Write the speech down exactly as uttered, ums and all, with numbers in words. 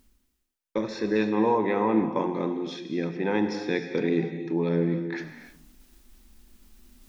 Kas see tehnoloogia on pangandus- ja finantssektori tulevik?